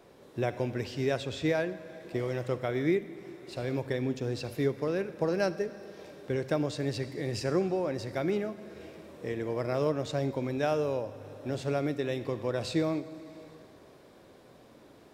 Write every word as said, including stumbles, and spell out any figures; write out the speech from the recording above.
la complejidad social que hoy nos toca vivir. Sabemos que hay muchos desafíos por, de, por delante, pero estamos en ese, en ese rumbo, en ese camino. El gobernador nos ha encomendado no solamente la incorporación